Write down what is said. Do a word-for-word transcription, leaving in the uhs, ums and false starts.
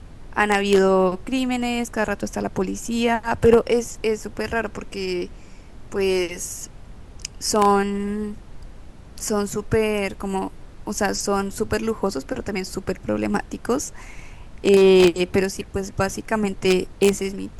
Han habido crímenes, cada rato está la policía, pero es es súper raro porque pues son son súper como, o sea, son súper lujosos, pero también súper problemáticos. Eh, pero sí, pues básicamente ese es mi